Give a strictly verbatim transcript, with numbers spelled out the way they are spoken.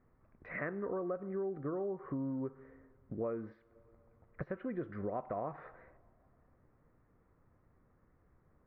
ten or eleven year old girl who was essentially just dropped off